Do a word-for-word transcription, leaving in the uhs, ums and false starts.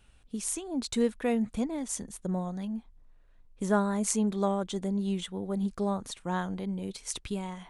He seemed to have grown thinner since the morning. His eyes seemed larger than usual when he glanced round and noticed Pierre.